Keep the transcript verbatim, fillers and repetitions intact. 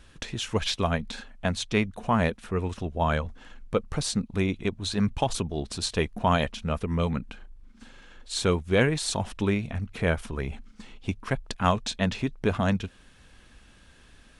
his rushlight and stayed quiet for a little while, but presently it was impossible to stay quiet another moment. So very softly and carefully he crept out and hid behind a